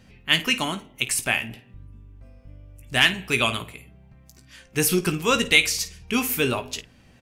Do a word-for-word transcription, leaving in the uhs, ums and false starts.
and click on Expand. Then click on OK. This will convert the text to fill object.